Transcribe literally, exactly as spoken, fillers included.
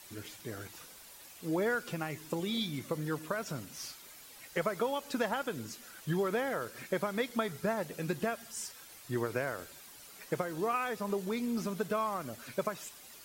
your Spirit. Where can I flee from your presence? If I go up to the heavens, you are there. If I make my bed in the depths, you are there. If I rise on the wings of the dawn, if I